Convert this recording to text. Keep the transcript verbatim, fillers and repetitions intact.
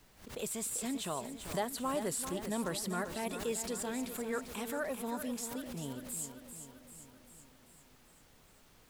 It's essential. That's why the Sleep Number Smart Bed is designed for your ever-evolving sleep needs.